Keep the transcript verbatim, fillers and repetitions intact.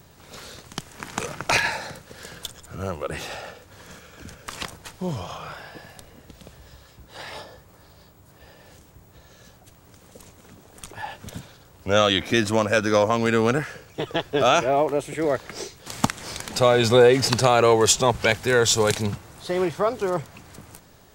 All right, buddy. Oh. Now, your kids won't have to go hungry to winter? Huh? No, that's for sure. Tie his legs and tie it over a stump back there so I can... Same in front, or...?